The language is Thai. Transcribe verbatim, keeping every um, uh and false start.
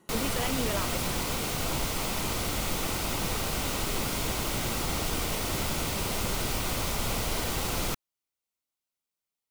ที่จะได้มีเวลาไป